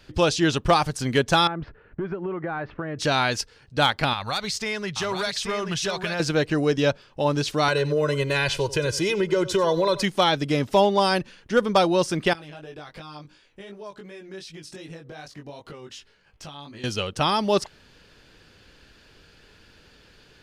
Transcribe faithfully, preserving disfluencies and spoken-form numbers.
Plus years of profits and good times. Visit little guys franchise dot com. Robbie Stanley, Joe uh, Rexrode, Michelle Knezovic here with you on this Friday morning in Nashville, Tennessee. And we go to our one oh two point five The Game phone line, driven by Wilson County Hyundai dot com. And welcome in Michigan State head basketball coach Tom Izzo. Tom, what's